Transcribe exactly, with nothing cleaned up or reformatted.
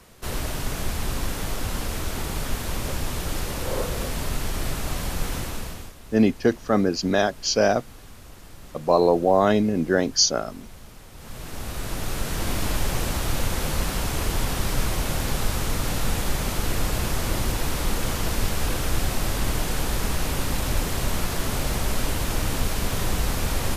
Then he took from his mac sap a bottle of wine and drank some.